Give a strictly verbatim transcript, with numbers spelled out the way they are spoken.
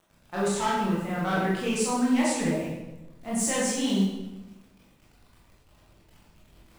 I was talking with him about your case only yesterday, and says he,